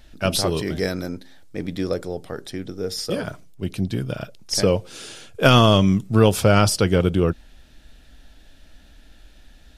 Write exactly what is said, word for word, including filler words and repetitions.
Absolutely. Talk to you again and maybe do like a little part two to this. So. Yeah, we can do that. Okay. So um, real fast, I got to do our